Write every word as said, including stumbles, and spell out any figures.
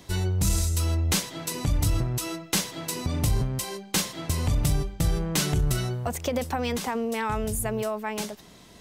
Od kiedy pamiętam, miałam zamiłowanie do